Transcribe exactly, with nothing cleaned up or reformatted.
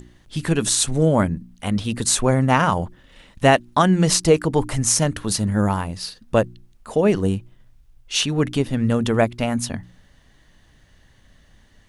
He could have sworn, and he could swear now, that unmistakable consent was in her eyes, but coyly, she would give him no direct answer.